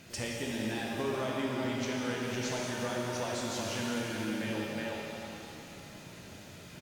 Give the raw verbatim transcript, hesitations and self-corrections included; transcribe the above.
taken, and that voter I D will be generated just like your driver's license is generated in the mail. mail.